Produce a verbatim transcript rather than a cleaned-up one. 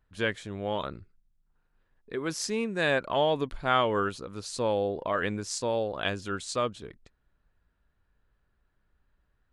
Objection one. It would seem that all the powers of the soul are in the soul as their subject.